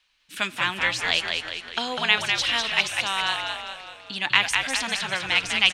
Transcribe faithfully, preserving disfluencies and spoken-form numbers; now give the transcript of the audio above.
from founders like, oh, when I was a child, I saw, you know, X person on the cover of a magazine. I